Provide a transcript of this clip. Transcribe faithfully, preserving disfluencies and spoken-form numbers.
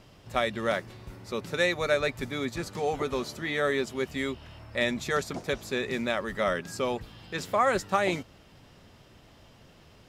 Tide Direct. So today what I like to do is just go over those three areas with you and share some tips in that regard. So as far as tying